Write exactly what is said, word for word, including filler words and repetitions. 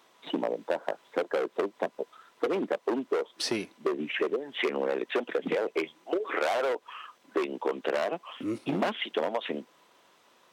ventaja, cerca de treinta, treinta puntos sí. de diferencia en una elección presidencial. Es muy raro de encontrar, uh-huh. y más si tomamos en